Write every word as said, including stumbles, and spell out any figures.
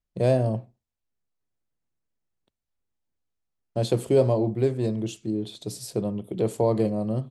Ja, ja. Ja, ich habe früher mal Oblivion gespielt. Das ist ja dann der Vorgänger, ne?